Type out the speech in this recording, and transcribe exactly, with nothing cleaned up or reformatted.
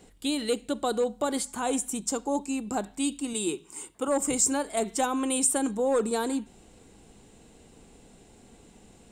कि रिक्त पदों पर स्थायी शिक्षकों की भर्ती के लिए प्रोफेशनल एग्जामिनेशन बोर्ड यानी